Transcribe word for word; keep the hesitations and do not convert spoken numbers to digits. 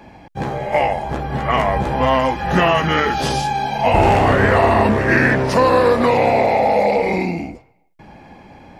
Mal'Ganis, I am eternal!